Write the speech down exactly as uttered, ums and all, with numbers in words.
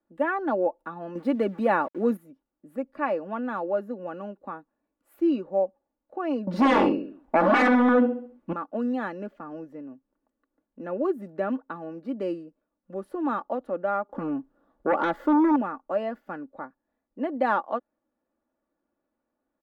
Ghana wɔ ahomgyeda bi a wodzi dze kae hɔn a wɔdze hɔn nkwa sii hɔ kɔe gyee ɔman no ma onyaa ne fahodzi no. Na wodzi dɛm ahomgyeda yi bosom a ɔtɔ do akron wɔ afe no mu a ɔyɛ fankwa ne da a